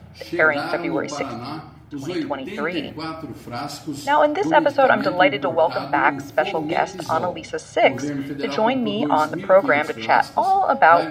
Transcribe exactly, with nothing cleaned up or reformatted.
airing February sixteenth, twenty twenty-three. Now, in this episode, I'm delighted to welcome back special guest Annalisa Six to join me on the program to chat all about